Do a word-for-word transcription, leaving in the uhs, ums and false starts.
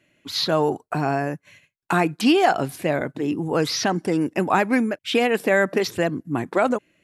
So uh, idea of therapy was something, and I remember she had a therapist, then my brother